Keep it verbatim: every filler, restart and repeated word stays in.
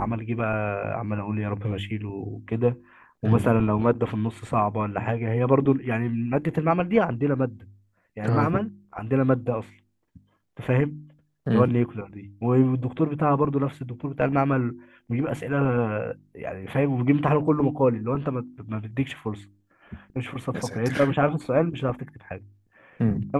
عمال اجي بقى عمال اقول يا رب بشيله وكده. ومثلا لو ماده في النص صعبه ولا حاجه، هي برضو يعني ماده المعمل دي عندنا ماده، يعني اه. المعمل عندنا ماده اصلا، انت فاهم؟ اللي هو امم. النيوكلير دي، والدكتور بتاعها برضو نفس الدكتور بتاع المعمل، بيجيب اسئله يعني فاهم، وبيجيب امتحان كله مقالي، اللي هو انت ما ما بتديكش فرصه، مش فرصه تفكر، يعني انت اسال. مش عارف السؤال مش هتعرف تكتب حاجه. امم.